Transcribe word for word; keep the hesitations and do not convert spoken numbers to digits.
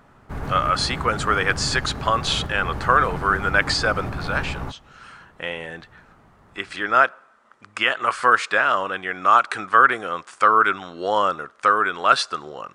uh, a sequence where they had six punts and a turnover in the next seven possessions. And if you're not getting a first down and you're not converting on third and one or third and less than one,